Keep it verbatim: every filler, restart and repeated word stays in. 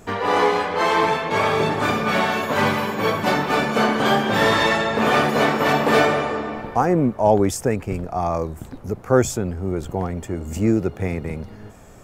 I'm always thinking of the person who is going to view the painting